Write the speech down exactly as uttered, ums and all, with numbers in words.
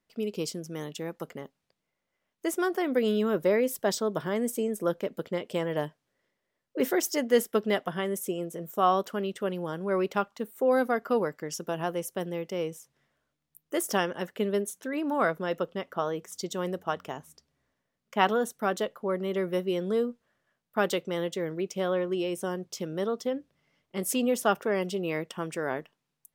Communications Manager at Booknet. This month I'm bringing you a very special behind-the-scenes look at Booknet Canada. We first did this Booknet behind the scenes in fall twenty twenty-one, where we talked to four of our coworkers about how they spend their days. This time I've convinced three more of my Booknet colleagues to join the podcast. Catalyst Project Coordinator Vivian Liu, Project Manager and Retailer Liaison Tim Middleton, and Senior Software Engineer Tom Gerard.